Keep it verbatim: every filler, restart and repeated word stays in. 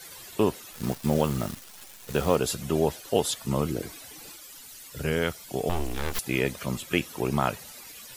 upp mot molnen och det hördes ett dovt åskmuller. Rök och ånga steg från sprickor i mark